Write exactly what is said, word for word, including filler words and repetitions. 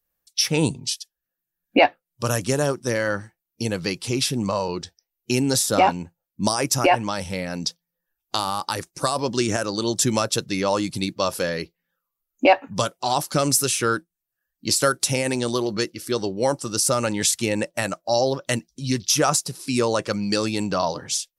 changed. Yeah. But I get out there in a vacation mode, in the sun, yeah. my time yeah. in my hand. Uh, I've probably had a little too much at the all-you-can-eat buffet. Yep. But off comes the shirt. You start tanning a little bit. You feel the warmth of the sun on your skin, and all of, and you just feel like a million dollars.